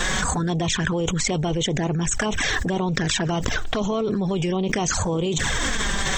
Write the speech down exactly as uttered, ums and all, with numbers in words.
خانه در شهرهای روسیه به ویژه در مسکو گرانتر شود. تا حال مهاجرانی که از خارج